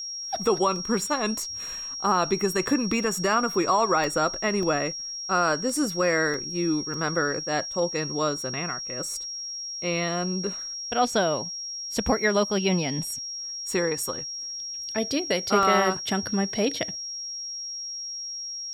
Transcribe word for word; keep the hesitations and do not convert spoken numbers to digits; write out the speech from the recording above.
the one percent, uh, because they couldn't beat us down if we all rise up. Anyway, uh, this is where you remember that Tolkien was an anarchist. And... But also, support your local unions. Seriously. I do. They take uh, a chunk of my paycheck.